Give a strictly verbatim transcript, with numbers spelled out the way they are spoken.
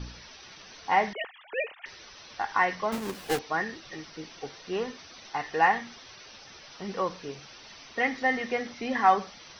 As the icon would open, and click OK, apply, and OK. Friends, well, you can see how